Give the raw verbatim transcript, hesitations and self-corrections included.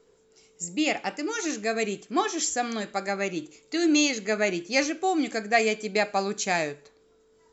Сбер, а ты можешь говорить? Можешь со мной поговорить? Ты умеешь говорить. Я же помню, когда я тебя получают.